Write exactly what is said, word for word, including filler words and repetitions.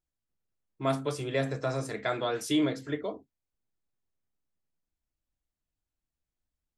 más posibilidades te estás acercando al sí, ¿me explico?